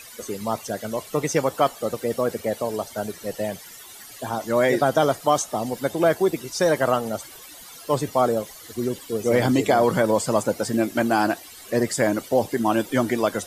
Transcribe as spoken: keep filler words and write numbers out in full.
siinä matsia. No, toki siellä voit katsoa, että okei, toi tekee tollasta ja nyt me teen tähän joo, ei... jotain tällaista vastaan, mutta ne tulee kuitenkin selkärangasta tosi paljon juttuja. Joo, eihän mikään urheilu ole sellaista, että sinne mennään erikseen pohtimaan jonkinlaista